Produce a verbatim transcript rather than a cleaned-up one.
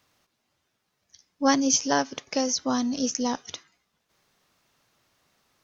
One is loved because one is loved.